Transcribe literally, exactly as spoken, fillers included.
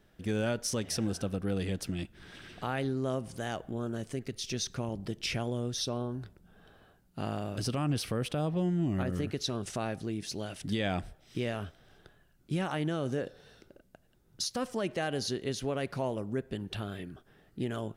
That's like some of the stuff that really hits me. I love that one. I think it's just called The Cello Song. Uh, Is it on his first album? Or? I think it's on Five Leaves Left. Yeah. Yeah. Yeah, I know. That stuff like that is is what I call a rip in time. You know,